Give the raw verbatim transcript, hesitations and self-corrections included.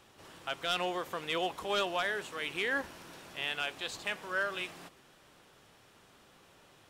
I've gone over from the old coil wires right here, and I've just temporarily